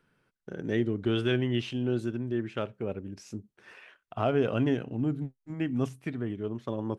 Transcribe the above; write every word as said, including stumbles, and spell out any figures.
E, Neydi o? Gözlerinin yeşilini özledim diye bir şarkı var, bilirsin. Abi hani onu dinleyip nasıl tribe giriyordum sana